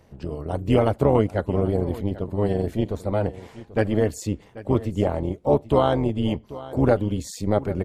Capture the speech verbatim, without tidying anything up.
L'addio alla Troika, come lo viene definito, come viene definito stamane da diversi quotidiani. Otto anni di cura durissima per le